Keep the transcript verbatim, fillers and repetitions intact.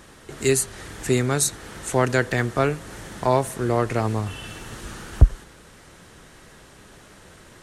is famous for the temple of Lord Rama.